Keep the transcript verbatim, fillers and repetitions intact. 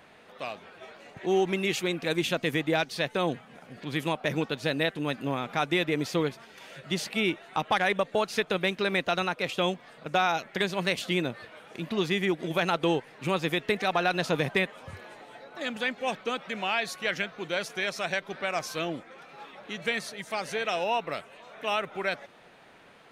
O ministro, em entrevista à T V Diário do Sertão, inclusive numa pergunta de Zé Neto, numa, numa cadeia de emissoras, disse que a Paraíba pode ser também implementada na questão da transnordestina. Inclusive o governador João Azevedo tem trabalhado nessa vertente? Temos, é importante demais que a gente pudesse ter essa recuperação e fazer a obra, claro, por etapas.